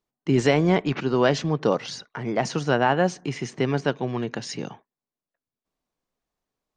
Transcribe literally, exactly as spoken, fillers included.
Dissenya i produeix motors, enllaços de dades i sistemes de comunicació.